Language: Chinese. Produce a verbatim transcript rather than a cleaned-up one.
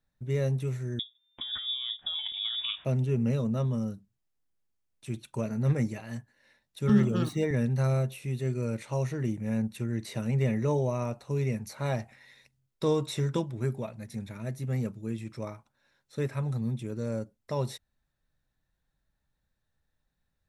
这边就是犯罪没有那么就管的那么严，就是有一嗯嗯些人他去这个超市里面就是抢一点肉啊，偷一点菜，都其实都不会管的，警察基本也不会去抓，所以他们可能觉得盗窃。